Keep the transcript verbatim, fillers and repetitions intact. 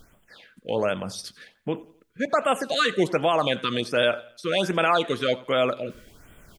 olemassa. Mutta hypätään sitten aikuisten valmentamiseen. Sun ensimmäinen aikuisjoukko